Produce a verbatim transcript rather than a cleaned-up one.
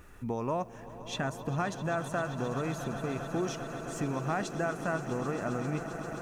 بالا شصت و هشت درصد دارای سرفه خشک، سی و هشت درصد دارای علائم